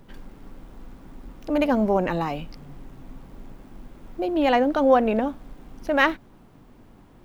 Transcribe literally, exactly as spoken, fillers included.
ก็ไม่ได้กังวลอะไรไม่มีอะไรต้องกังวลนี่เนาะใช่ไหม